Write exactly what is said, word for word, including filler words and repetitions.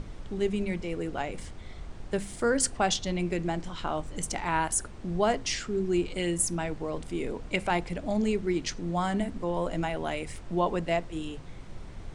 living your daily life, the first question in good mental health is to ask, what truly is my worldview? If I could only reach one goal in my life, what would that be?